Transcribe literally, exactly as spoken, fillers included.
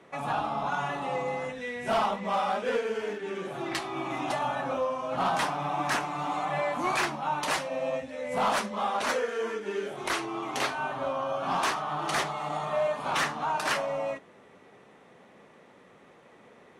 Zamalele, zamalele, zamalele, zamalele.